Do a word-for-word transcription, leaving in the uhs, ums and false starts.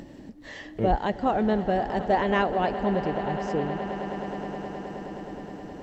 But I can't remember an outright comedy that I've seen.